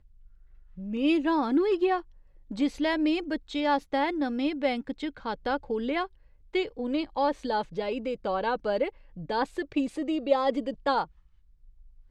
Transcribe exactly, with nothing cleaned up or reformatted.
में र्हान होई गेआ जिसलै में बच्चे आस्तै नमें बैंक च खाता खोह्ल्लेआ ते उ'नें हौसला अफजाई दे तौरा पर दस फीसदी ब्याज दित्ता।